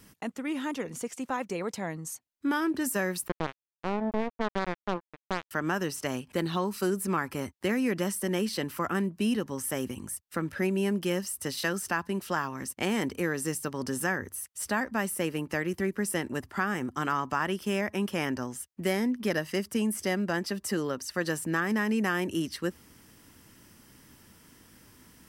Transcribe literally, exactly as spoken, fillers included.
and three hundred sixty-five day returns. Mom deserves the for Mother's Day than Whole Foods Market. They're your destination for unbeatable savings, from premium gifts to show-stopping flowers and irresistible desserts. Start by saving thirty-three percent with Prime on all body care and candles. Then get a fifteen stem bunch of tulips for just nine ninety-nine each with